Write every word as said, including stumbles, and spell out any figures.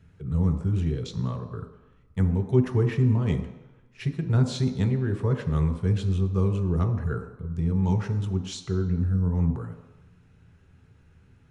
but no enthusiasm out of her. And look which way she might, she could not see any reflection on the faces of those around her of the emotions which stirred in her own breast.